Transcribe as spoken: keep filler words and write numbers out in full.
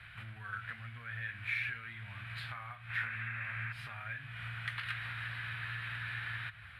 work. I'm going to go ahead and show you on top, training on the side.